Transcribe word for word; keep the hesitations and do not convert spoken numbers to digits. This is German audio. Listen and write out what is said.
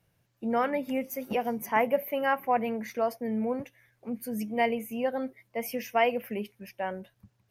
Die Nonne hielt sich ihren Zeigefinger vor den geschlossenen Mund, um zu signalisieren, dass hier Schweigepflicht bestand.